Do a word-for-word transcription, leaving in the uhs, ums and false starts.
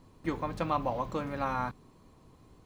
อยู่ก็จะมาบอกว่าเกินเวลา